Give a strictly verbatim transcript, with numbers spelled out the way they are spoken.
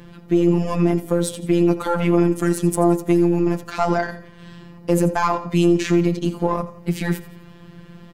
being a woman first, being a curvy woman first and foremost, being a woman of color is about being treated equal. If you're